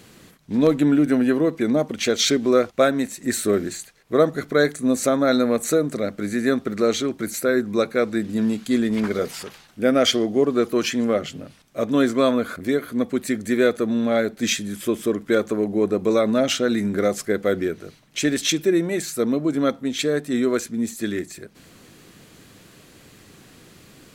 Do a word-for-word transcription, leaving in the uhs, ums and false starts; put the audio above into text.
Многим людям в Европе напрочь отшибла память и совесть. В рамках проекта Национального центра президент предложил представить блокадные дневники ленинградцев. Для нашего города это очень важно. Одной из главных вех на пути к девятому мая тысяча девятьсот сорок пятого года была наша Ленинградская победа. Через четыре месяца мы будем отмечать ее восьмидесятилетие.